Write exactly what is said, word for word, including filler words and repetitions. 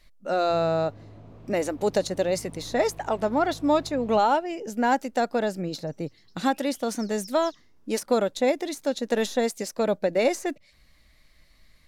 uh, ne znam, puta četrdeset šest, ali da moraš moći u glavi znati tako razmišljati. Aha, tristo osamdeset dva je skoro četiristo, četrdeset šest je skoro pedeset.